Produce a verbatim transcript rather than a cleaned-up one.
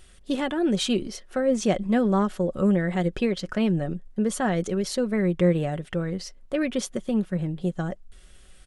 He had on the shoes, for as yet no lawful owner had appeared to claim them, and besides it was so very dirty out of doors. They were just the thing for him, he thought.